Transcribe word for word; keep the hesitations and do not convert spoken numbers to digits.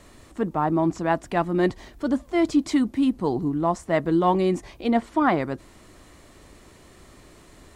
by Montserrat's government for the thirty-two people who lost their belongings in a fire at